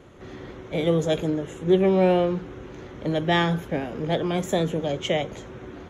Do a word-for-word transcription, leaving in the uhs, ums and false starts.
And it was like in the living room, in the bathroom. Like my son's room, I checked.